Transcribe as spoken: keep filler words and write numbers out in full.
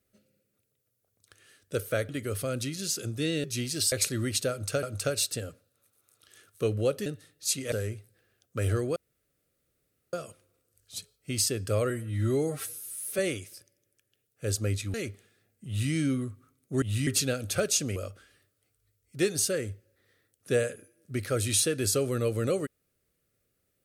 The fact to go find Jesus, and then Jesus actually reached out and, t- and touched him. But what did she say made her well? Well, he said, daughter, your faith has made you well. You were reaching out and touching me well. He didn't say that because you said this over and over and over